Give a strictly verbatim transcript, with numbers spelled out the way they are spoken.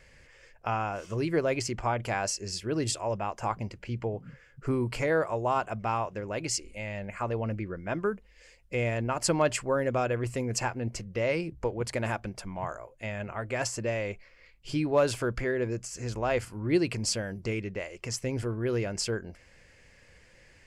Uh, the Leave Your Legacy podcast is really just all about talking to people who care a lot about their legacy and how they want to be remembered, and not so much worrying about everything that's happening today, but what's going to happen tomorrow. And our guest today, he was for a period of his life really concerned day to day because things were really uncertain.